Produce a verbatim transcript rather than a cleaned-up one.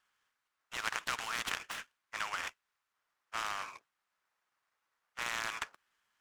he's like a double agent in a way. Um, and